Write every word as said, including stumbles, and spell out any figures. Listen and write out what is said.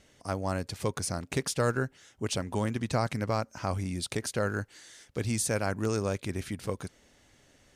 I wanted to focus on Kickstarter, which I'm going to be talking about, how he used Kickstarter. But he said, I'd really like it if you'd focus